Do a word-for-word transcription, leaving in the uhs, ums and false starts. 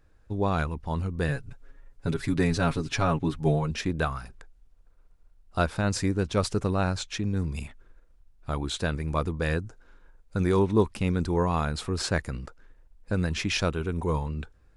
a while upon her bed, and a few days after the child was born she died. I fancy that just at the last she knew me. I was standing by the bed, and the old look came into her eyes for a second, and then she shuddered and groaned,